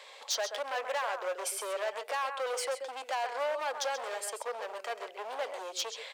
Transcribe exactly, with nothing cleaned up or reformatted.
cioè che malgrado avesse radicato le sue attività a Roma già nella seconda metà del duemiladieci,